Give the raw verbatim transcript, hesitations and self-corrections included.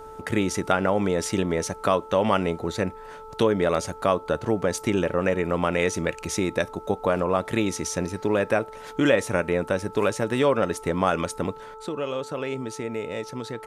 kriisit aina omien silmiensä kautta, oman niin kuin sen toimialansa kautta. Että Ruben Stiller on erinomainen esimerkki siitä, että kun koko ajan ollaan kriisissä, niin se tulee täältä Yleisradion tai se tulee sieltä journalistien maailmasta, mutta suurella osalla ihmisiä niin ei semmoisia